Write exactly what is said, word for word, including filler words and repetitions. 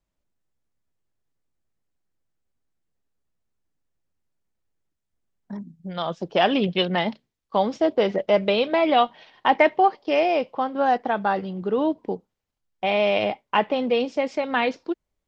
Nossa, que alívio, né? Com certeza, é bem melhor. Até porque quando é trabalho em grupo, é, a tendência é ser mais puxado,